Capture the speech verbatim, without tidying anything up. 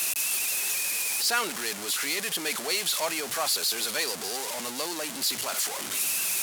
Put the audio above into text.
SoundGrid was created to make Waves audio processors available on a low-latency platform.